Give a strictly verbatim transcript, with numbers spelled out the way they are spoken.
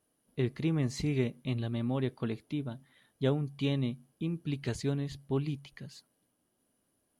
El crimen sigue en la memoria colectiva y aún tiene implicaciones políticas.